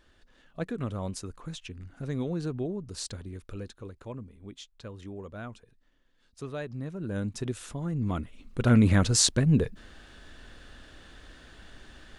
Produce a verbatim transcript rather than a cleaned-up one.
I could not answer the question, having always abhorred the study of political economy, which tells you all about it, so that I had never learned to define money, but only how to spend it.